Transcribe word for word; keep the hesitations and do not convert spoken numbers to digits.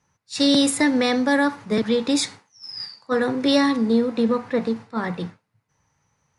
She is a member of the British Columbia New Democratic Party.